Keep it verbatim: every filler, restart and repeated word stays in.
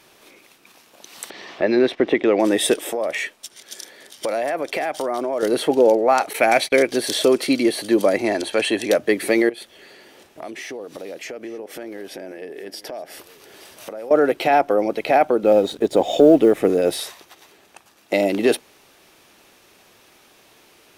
And in this particular one, they sit flush. But I have a capper on order. This will go a lot faster. This is so tedious to do by hand, especially if you got big fingers. I'm short, but I got chubby little fingers, and it, it's tough. But I ordered a capper, and what the capper does, it's a holder for this, and you just